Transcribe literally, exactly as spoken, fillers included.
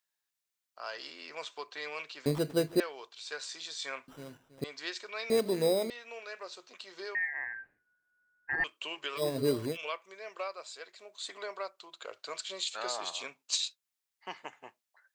Aí, vamos supor, tem um ano que vem é outro. Você assiste esse ano. Tem vezes que eu nem lembro o nome. Não lembro, só tem que ver o YouTube lá, vamos lá pra me lembrar da série, que eu não consigo lembrar tudo, cara. Tanto que a gente fica ah. assistindo.